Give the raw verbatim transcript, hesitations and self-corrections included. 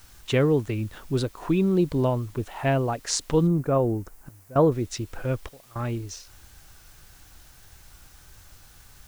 Geraldine was a queenly blonde with hair like spun gold and velvety purple eyes.